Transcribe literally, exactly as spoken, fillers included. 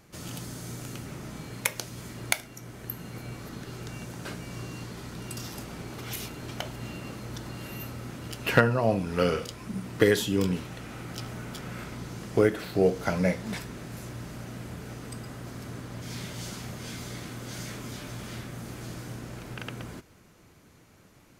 Turn on the base unit. Wait for connect.